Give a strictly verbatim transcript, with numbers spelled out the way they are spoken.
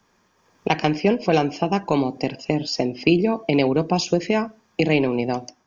La canción fue lanzada como tercer sencillo en Europa, Suecia y Reino Unido.